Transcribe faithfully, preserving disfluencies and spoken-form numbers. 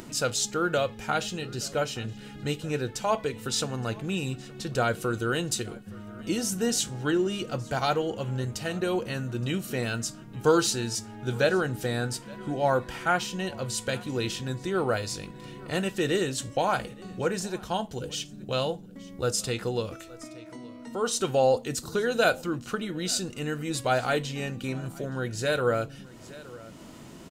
have stirred up passionate discussion, making it a topic for someone like me to dive further into. Is this really a battle of Nintendo and the new fans versus the veteran fans who are passionate of speculation and theorizing? And if it is, why? What does it accomplish? Well, let's take a look. First of all, it's clear that through pretty recent interviews by I G N, Game Informer, et cetera,